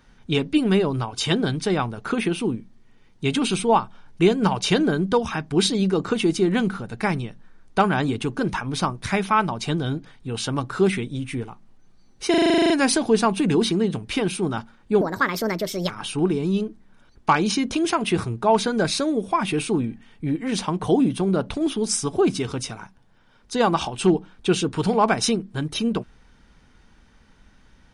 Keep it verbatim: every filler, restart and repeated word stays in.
也并没有脑潜能这样的科学术语。也就是说啊，连脑潜能都还不是一个科学界认可的概念，当然也就更谈不上开发脑潜能有什么科学依据了。现在社会上最流行的一种骗术呢，用我的话来说呢，就是雅俗联姻，把一些听上去很高深的生物化学术语与日常口语中的通俗词汇结合起来。这样的好处就是普通老百姓能听懂。